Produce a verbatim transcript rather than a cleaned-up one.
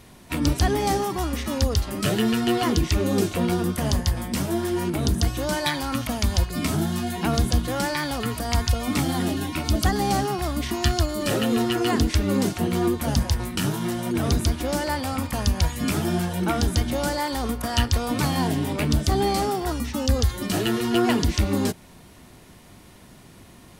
Masala ya bongo Dalimu ya lishoto lamta Awasa chola lamta Awasa chola lamta Masala ya bongo Dalimu ya lishoto lamta Awasa chola lamta Awasa chola lamta Masala ya bongo Dalimu ya lishoto